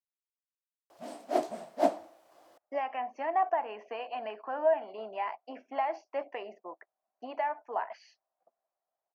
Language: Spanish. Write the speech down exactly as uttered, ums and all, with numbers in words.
La canción aparece en el juego en línea y Flash de Facebook, Guitar Flash.